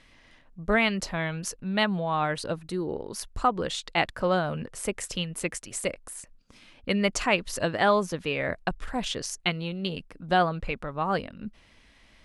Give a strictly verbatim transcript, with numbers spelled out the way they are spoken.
Brantôme's Memoirs of Duels, published at Cologne, sixteen sixty-six. In the types of Elsevier, a precious and unique vellum paper volume.